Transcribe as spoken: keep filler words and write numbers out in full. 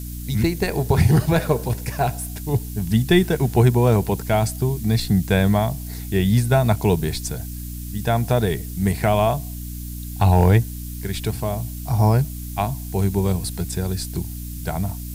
Vítejte u pohybového podcastu. Vítejte u pohybového podcastu. Dnešní téma je jízda na koloběžce. Vítám tady Michala. Ahoj. Krištofa. Ahoj. A pohybového specialistu Dana.